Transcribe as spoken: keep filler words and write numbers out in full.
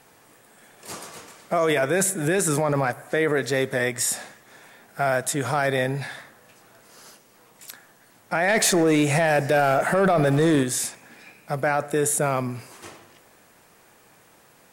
Oh yeah, this this is one of my favorite JPEGs uh, to hide in. I actually had uh, heard on the news about this um,